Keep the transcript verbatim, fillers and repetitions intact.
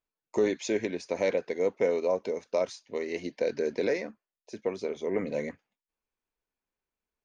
Kui psüühiliste häiretega õppejõud, autojuht, arst või ehitajatööd ei leia, siis pole selles hullu midagi.